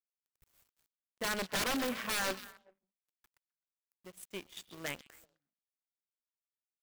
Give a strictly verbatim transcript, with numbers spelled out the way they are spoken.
Down the bottom we have the stitch length.